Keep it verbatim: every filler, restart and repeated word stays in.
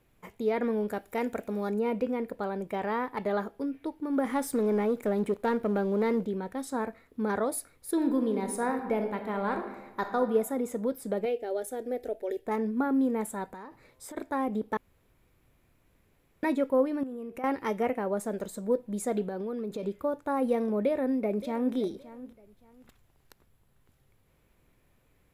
Bahtiar mengungkapkan pertemuannya dengan kepala negara adalah untuk membahas mengenai kelanjutan pembangunan di Makassar, Maros, Sungguh Minasa, dan Takalar atau biasa disebut sebagai kawasan metropolitan Maminasata, serta di Nah, Jokowi menginginkan agar kawasan tersebut bisa dibangun menjadi kota yang modern dan canggih.